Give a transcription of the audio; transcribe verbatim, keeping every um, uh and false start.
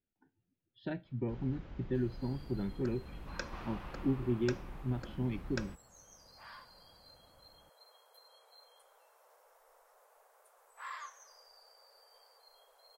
Chaque borne était le centre d'un colloque entre ouvriers, marchands et commis.